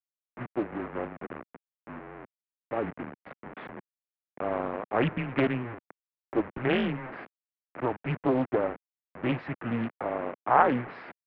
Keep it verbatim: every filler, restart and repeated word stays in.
people were on the Bible. Uh, I've been getting complaints from people that basically uh, ICE